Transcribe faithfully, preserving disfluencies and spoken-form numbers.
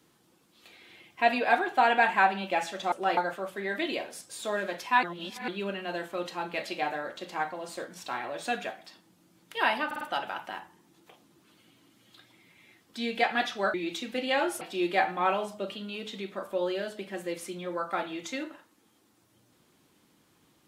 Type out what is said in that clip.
Have you ever thought about having a guest photographer for your videos? Sort of a tag meet where you and another photog get together to tackle a certain style or subject. Yeah, I have thought about that. Do you get much work for YouTube videos? Do you get models booking you to do portfolios because they've seen your work on YouTube?